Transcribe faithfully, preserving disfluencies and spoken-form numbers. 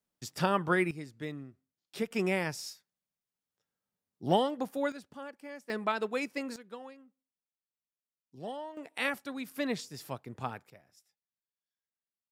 Because Tom Brady has been kicking ass long before this podcast, and by the way things are going, long after we finish this fucking podcast.